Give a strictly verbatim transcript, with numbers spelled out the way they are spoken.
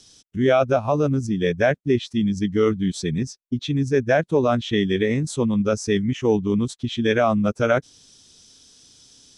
Rüyada halanız ile dertleştiğinizi gördüyseniz, içinize dert olan şeyleri en sonunda sevmiş olduğunuz kişilere anlatarak